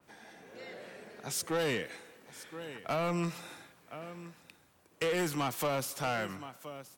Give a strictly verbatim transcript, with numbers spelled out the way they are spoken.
That's great. That's great. Um, um, it is my first time. It is my first